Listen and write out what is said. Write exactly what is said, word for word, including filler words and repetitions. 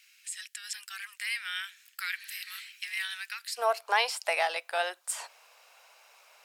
sõltuvus on karm teema. Karm teema. Ja me oleme kaks noort naist tegelikult.